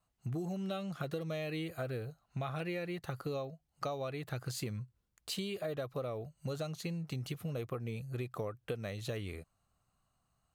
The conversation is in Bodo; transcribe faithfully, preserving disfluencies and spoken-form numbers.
बुहुमनां, हादोरमायारि आरो माहारियारि थाखोआव गावारि थाखोसिम थि आयदाफोराव मोजांसिन दिन्थिफुंनायफोरनि रिकॉर्ड दोन्नाय जायो।